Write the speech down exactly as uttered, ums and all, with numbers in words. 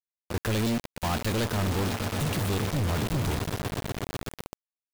അടുക്കളയിൽ പാറ്റകളെ കാണുമ്പോൾ എനിക്ക് വെറുതെ മടുപ്പ് തോന്നും.